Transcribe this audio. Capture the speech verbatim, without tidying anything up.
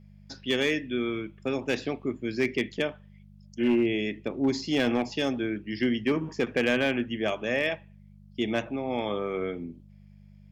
inspiré de présentations que faisait quelqu'un qui est aussi un ancien de, du jeu vidéo, qui s'appelle Alain Le Diverdère, qui est maintenant euh,